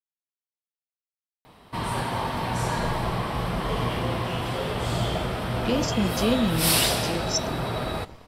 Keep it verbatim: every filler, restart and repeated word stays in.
песня день и ночь с текстом.